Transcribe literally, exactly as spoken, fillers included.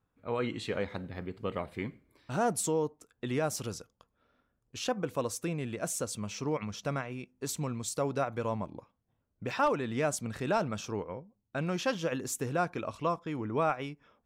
أو أي إشي أي حد بحب يتبرع فيه. هاد صوت إلياس رزق، الشاب الفلسطيني اللي أسس مشروع مجتمعي اسمه المستودع برام الله. بحاول إلياس من خلال مشروعه أنه يشجع الاستهلاك الأخلاقي والواعي